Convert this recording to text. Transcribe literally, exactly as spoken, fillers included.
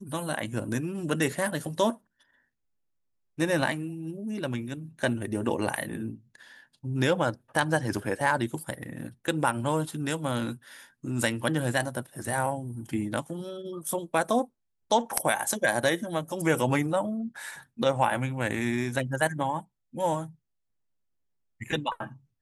nó là ảnh hưởng đến vấn đề khác thì không tốt. Nên là anh nghĩ là mình cần phải điều độ lại. Nếu mà tham gia thể dục thể thao thì cũng phải cân bằng thôi, chứ nếu mà dành quá nhiều thời gian cho tập thể thao thì nó cũng không quá tốt. Tốt khỏe sức khỏe đấy, nhưng mà công việc của mình nó cũng đòi hỏi mình phải dành thời gian cho nó, đúng rồi. Phải cân bằng.